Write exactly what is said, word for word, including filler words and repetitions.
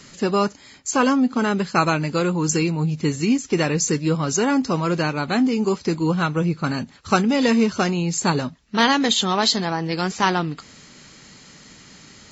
ارتباط سلام میکنم به خبرنگار حوزه محیط زیست که در استودیو حاضرن تا ما رو در روند این گفتگو همراهی کنند. خانم الهی خانی سلام. منم به شما و شنوندگان سلام میکنم.